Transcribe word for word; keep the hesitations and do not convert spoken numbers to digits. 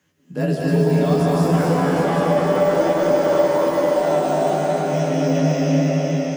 That is really awesome.